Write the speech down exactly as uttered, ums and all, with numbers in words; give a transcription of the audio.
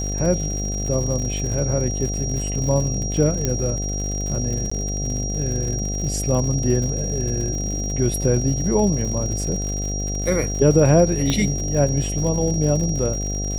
her davranışı, her hareketi Müslümanca ya da hani e, İslam'ın diyelim e, gösterdiği gibi olmuyor maalesef. Evet. Ya da her Peki. yani Müslüman olmayanın da